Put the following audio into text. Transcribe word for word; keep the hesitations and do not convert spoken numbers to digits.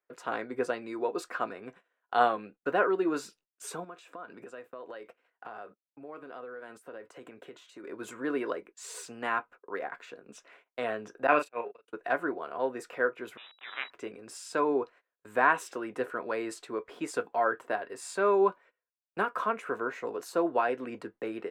time because I knew what was coming. Um, but that really was so much fun because I felt like uh, more than other events that I've taken Kitsch to, it was really like snap reactions. And that was how it was with everyone. All these characters were acting in so vastly different ways to a piece of art that is so, not controversial, but so widely debated